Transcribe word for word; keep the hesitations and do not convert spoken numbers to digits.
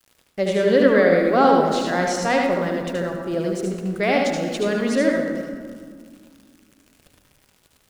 As your literary well-wisher, I stifle my maternal feelings and congratulate you unreservedly.